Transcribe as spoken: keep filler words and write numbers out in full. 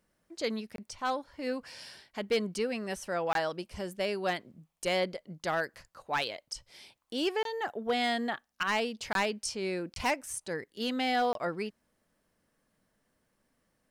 And you could tell who had been doing this for a while because they went dead dark quiet. Even when I tried to text or email or reach